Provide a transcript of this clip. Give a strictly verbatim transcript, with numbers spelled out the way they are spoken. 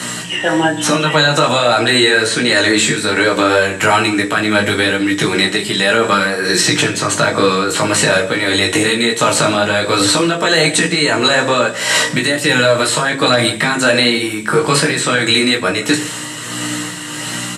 सबभन्दा पहिला त अब हामीले यो सुनिहाल्यो इस्युजहरू अब ड्राउनिङले पानीमा डुबेर मृत्यु हुनेदेखि लिएर अब शिक्षण संस्थाको समस्याहरू पनि अहिले धेरै नै चर्चामा रहेको छ। सबभन्दा पहिला एकचोटि हामीलाई अब विद्यार्थीहरू अब सहयोगको लागि कहाँ जाने, कसरी सहयोग लिने भन्ने त्यस